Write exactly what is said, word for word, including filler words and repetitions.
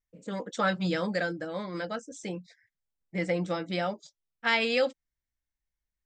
Tinha um, tinha um avião grandão, um negócio assim, desenho de um avião. Aí eu